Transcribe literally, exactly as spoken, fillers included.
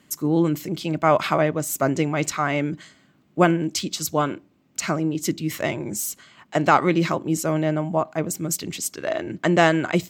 school and thinking about how I was spending my time when teachers weren't telling me to do things. And that really helped me zone in on what I was most interested in. And then I